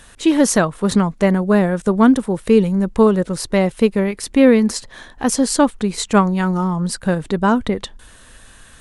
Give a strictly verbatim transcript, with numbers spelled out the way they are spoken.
She herself was not then aware of the wonderful feeling the poor little spare figure experienced as her softly strong young arms curved about it.